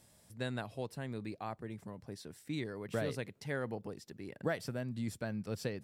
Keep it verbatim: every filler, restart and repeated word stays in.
then that whole time you'll be operating from a place of fear, which right. feels like a terrible place to be in. Right. So then do you spend, let's say